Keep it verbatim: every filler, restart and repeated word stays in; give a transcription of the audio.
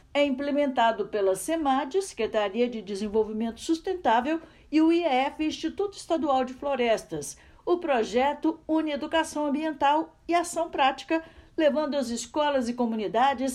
É implementado pela SEMAD, Secretaria de Desenvolvimento Sustentável, e o I E F, Instituto Estadual de Florestas. O projeto une educação ambiental e ação prática, levando as escolas e comunidades